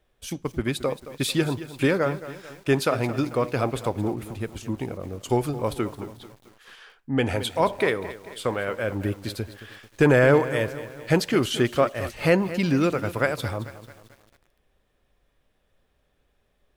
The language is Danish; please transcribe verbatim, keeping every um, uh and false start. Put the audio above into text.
super bevidst om. Det siger han flere gange. Gentager, han ved godt, det er ham, der står på mål for de her beslutninger, der er noget truffet, også det økonomiske. Men hans opgave, som er, er den vigtigste, den er jo, at han skal jo sikre, at han, de ledere, der refererer til ham,